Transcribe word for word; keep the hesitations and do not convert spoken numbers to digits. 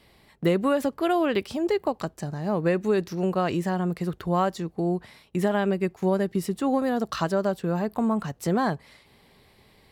내부에서 끌어올리기 힘들 것 같잖아요. 외부에 누군가 이 사람을 계속 도와주고 이 사람에게 구원의 빛을 조금이라도 가져다 줘야 할 것만 같지만